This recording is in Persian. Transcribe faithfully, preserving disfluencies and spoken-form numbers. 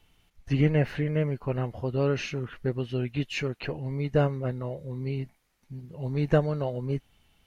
دیگه نفرین نمی کنم، خدا رو شکر، به بزرگیت شکر که امیدم و ناامید امیدم و ناامید